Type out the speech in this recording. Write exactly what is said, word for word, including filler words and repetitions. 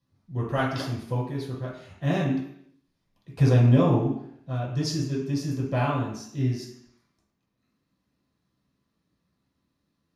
We're practicing focus. We're pra- and because I know uh, this is the this is the balance is